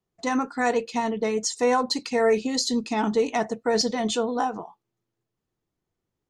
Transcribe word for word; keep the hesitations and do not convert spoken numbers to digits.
Democratic candidates failed to carry Houston County at the presidential level.